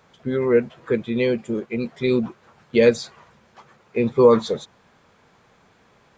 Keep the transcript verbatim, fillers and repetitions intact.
period continued to include jazz influences.